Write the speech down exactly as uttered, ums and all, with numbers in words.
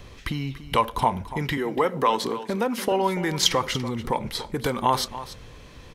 p dot com into your web browser and then following the instructions and prompts. It then asks